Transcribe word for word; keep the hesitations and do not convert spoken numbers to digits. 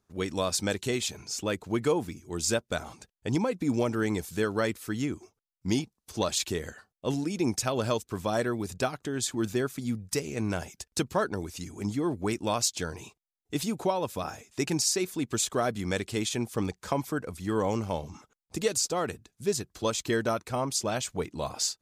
weight loss medications like Wegovy or Zepbound, and you might be wondering if they're right for you. Meet PlushCare, a leading telehealth provider with doctors who are there for you day and night to partner with you in your weight loss journey. If you qualify, they can safely prescribe you medication from the comfort of your own home. To get started, visit plushcare.com slash weight loss.